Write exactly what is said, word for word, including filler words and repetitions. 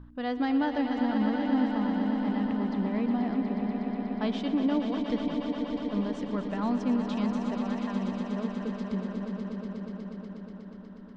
But as my mother has not murdered my father and afterwards married my uncle, I shouldn't know what to think, unless it were balancing the chances of our having a real good to do it.